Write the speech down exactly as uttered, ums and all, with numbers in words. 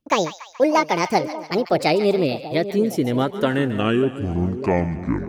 काई, उल्ला कडाथल आणि पोचाळी निर्मे ह्या तीन सिनेमात ताणें नायक म्हणून काम केलें.